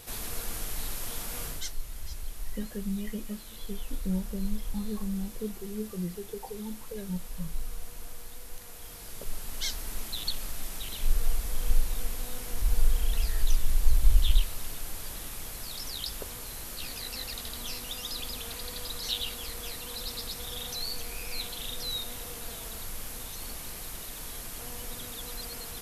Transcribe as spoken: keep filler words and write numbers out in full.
Certaines mairies, associations ou organismes environnementaux délivrent des autocollants prêts à l'emploi.